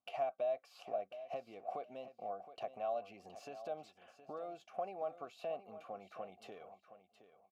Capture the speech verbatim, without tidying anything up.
CapEx, like heavy equipment or technologies and systems, rose twenty-one percent in twenty twenty-two.